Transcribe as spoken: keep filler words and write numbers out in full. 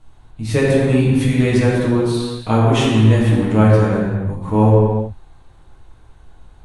He said to me a few days afterwards, "I wish my nephew would write a, a call